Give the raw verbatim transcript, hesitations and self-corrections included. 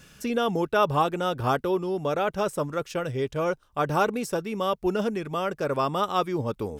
વારાણસીના મોટાભાગના ઘાટોનું મરાઠા સંરક્ષણ હેઠળ અઢારમી સદીમાં પુનઃનિર્માણ કરવામાં આવ્યું હતું.